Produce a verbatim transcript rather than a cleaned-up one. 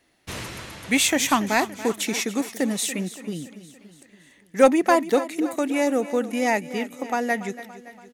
বিশ্ব সংবাদ পড়ছি শগুফতা নসরিন কুইন। রবিবার দক্ষিণ কোরিয়ার ওপর দিয়ে এক দীর্ঘ পাল্লার যুক্ত